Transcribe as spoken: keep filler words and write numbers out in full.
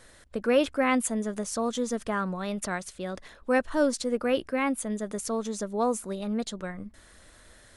The great-grandsons of the soldiers of Galmoy and Sarsfield were opposed to the great-grandsons of the soldiers of Wolseley and Michelburn.